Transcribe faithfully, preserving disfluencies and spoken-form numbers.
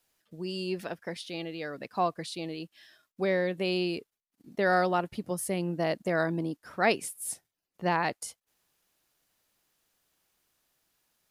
weave of Christianity, or what they call Christianity, where they there are a lot of people saying that there are many Christs, that